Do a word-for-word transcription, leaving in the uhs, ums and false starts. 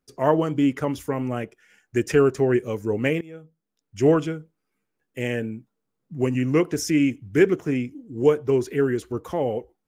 R one B comes from like the territory of Romania, Georgia. And when you look to see biblically what those areas were called,